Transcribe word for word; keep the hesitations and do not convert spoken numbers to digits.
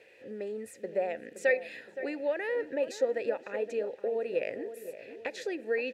means for them. So we want to make sure that your ideal audience actually reads